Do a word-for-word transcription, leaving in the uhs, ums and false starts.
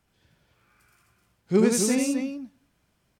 Who has seen?